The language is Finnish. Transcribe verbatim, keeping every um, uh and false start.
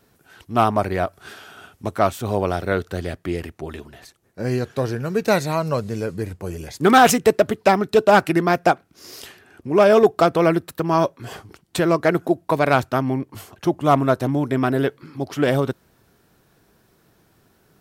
naamari ja makaa sohvalla röyttäili ja pieri puoliunes. Ei ole tosi. No mitä sä annoit niille virpojille? No mä sitten, että pitää nyt jotakin, niin mä, että mulla ei ollutkaan tuolla nyt, että mä oon, siellä on käynyt kukko varastaan mun suklaamunat ja muut, niin mä niille muksulle ehdotettu.